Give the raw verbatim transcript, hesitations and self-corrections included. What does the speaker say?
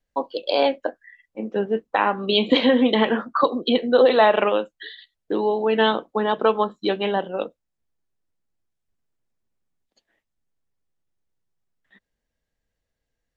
o que esto. Entonces también se terminaron comiendo el arroz. Tuvo buena, buena promoción el arroz.